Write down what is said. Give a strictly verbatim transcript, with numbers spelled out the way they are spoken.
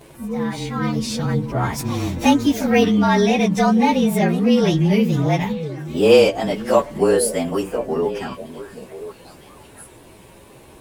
Starting really shine bright. Thank you for reading my letter, Don. That is a really moving letter. Yeah, and it got worse than we thought we were coming.